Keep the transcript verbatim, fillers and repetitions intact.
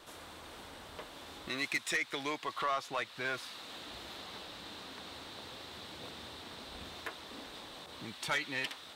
And you could take the loop across like this and tighten it